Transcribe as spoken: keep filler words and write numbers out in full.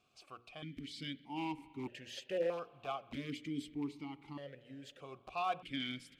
For ten percent off, go to store dot barstool sports dot com and use code podcast